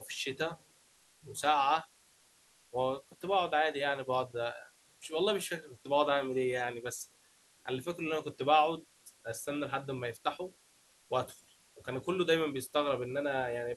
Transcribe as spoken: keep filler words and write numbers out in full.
في الشتاء وساقعه، وكنت بقعد عادي يعني بقعد مش والله مش فاكر كنت بقعد اعمل ايه يعني، بس انا اللي فاكر ان انا كنت بقعد استنى لحد ما يفتحوا وادخل، وكان كله دايما بيستغرب ان انا يعني